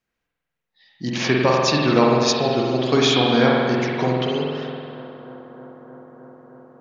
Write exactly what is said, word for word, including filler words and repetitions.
Il fait partie de l'arrondissement de Montreuil-sur-Mer et du canton